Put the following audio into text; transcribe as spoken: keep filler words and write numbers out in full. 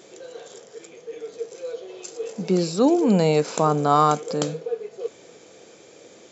безумные фанаты